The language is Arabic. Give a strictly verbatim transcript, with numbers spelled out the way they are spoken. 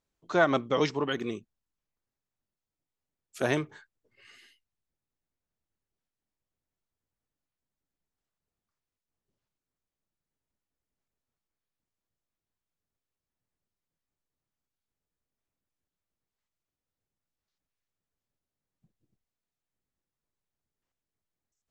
ما ببيعوش بربع جنيه. فاهم؟